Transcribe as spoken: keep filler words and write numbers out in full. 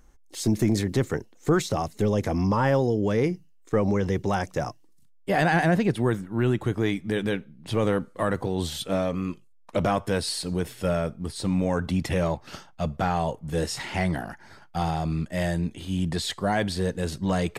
some things are different. First off, they're like a mile away from where they blacked out. Yeah, and I, and I think it's worth really quickly, there, there are some other articles um, about this with uh, with some more detail about this hangar. Um, and he describes it as like